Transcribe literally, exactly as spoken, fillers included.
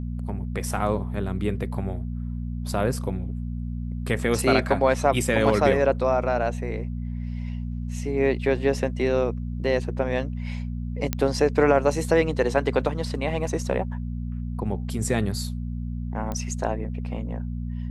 como pesado el ambiente, como, ¿sabes? Como, qué feo estar Sí, acá. como esa, Y se como esa devolvió. vibra toda rara, sí. Sí, yo, yo he sentido de eso también. Entonces, pero la verdad sí está bien interesante. ¿Cuántos años tenías en esa historia? Como quince años. Ah, sí, estaba bien pequeño.